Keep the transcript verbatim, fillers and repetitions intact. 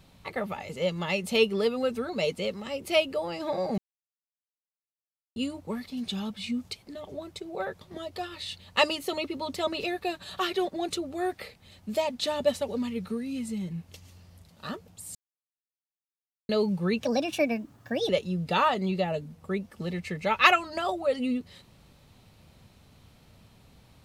sacrifice. It might take living with roommates. It might take going home. You working jobs you did not want to work. Oh my gosh. I mean, so many people tell me, Erica, I don't want to work that job. That's not what my degree is in. I'm no Greek literature degree that you got, and you got a Greek literature job. I don't know whether you